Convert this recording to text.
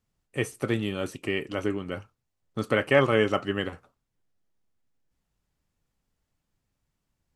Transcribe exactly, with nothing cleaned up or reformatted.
Estreñido, así que la segunda. No, espera, que al revés, la primera.